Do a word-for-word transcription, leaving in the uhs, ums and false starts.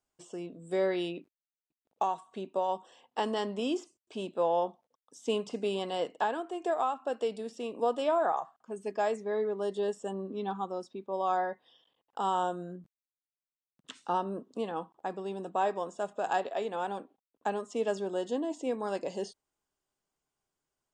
very off people. And then these people seem to be in it. I don't think they're off, but they do seem, well, they are off because the guy's very religious, and you know how those people are. Um, um, you know, I believe in the Bible and stuff, but I, I you know, I don't, I don't see it as religion. I see it more like a history.